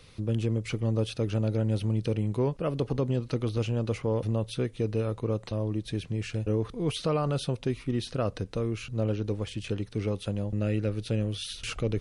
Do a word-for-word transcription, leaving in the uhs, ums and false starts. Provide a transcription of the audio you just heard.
Będziemy przeglądać także nagrania z monitoringu. Prawdopodobnie do tego zdarzenia doszło w nocy, kiedy akurat na ulicy jest mniejszy ruch. Ustalane są w tej chwili straty. To już należy do właścicieli, którzy ocenią, na ile wycenią szkody,